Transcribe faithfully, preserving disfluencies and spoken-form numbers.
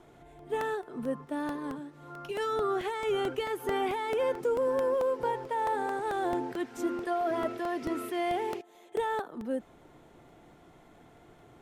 बता क्यों है ये, कैसे है ये, तू बता। कुछ तो है तुझसे राबता।